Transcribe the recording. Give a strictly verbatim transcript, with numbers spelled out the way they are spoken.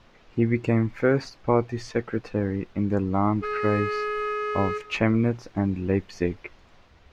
He became first party secretary in the Landkreis of Chemnitz and Leipzig.